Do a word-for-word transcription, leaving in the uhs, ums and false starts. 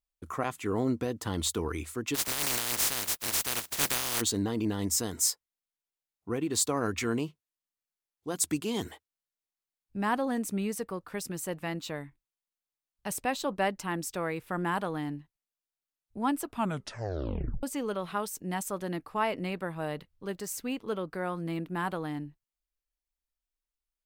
Craft your own bedtime story for just ninety-nine cents instead of two dollars and ninety-nine cents. Ready to start our journey? Let's begin. Madeline's Musical Christmas Adventure. A special bedtime story for Madeline. Once upon a time, a cozy little house nestled in a quiet neighborhood lived a sweet little girl named Madeline.